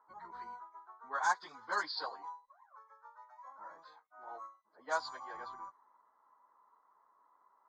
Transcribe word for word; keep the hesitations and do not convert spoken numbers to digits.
goofy. We're acting very silly. Alright, well, I guess, Vicky, I guess we can...